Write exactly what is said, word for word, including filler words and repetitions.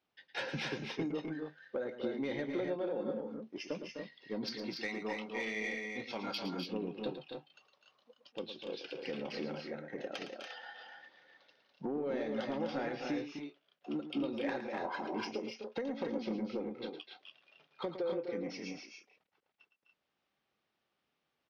tengo por aquí mi ejemplo número uno, ¿listo? Digamos que aquí tengo eh, información del producto, por supuesto que no se nos habían creado. Bueno, vamos a ver si nos dejan trabajar, ¿listo? Tengo información del producto, con todo lo que necesito.